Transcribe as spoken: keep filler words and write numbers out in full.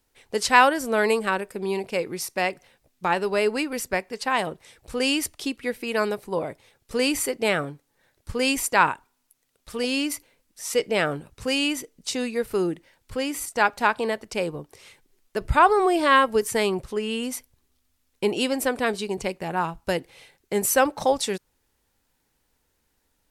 The child is learning how to communicate respect by the way we respect the child. Please keep your feet on the floor. Please sit down. Please stop. Please sit down. Please chew your food. Please stop talking at the table. The problem we have with saying please, and even sometimes you can take that off, but in some cultures,